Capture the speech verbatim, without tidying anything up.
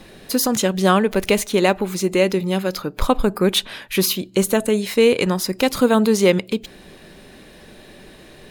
Se sentir bien, le podcast qui est là pour vous aider à devenir votre propre coach. Je suis Esther Taïfé et dans ce quatre-vingt-deuxième épisode,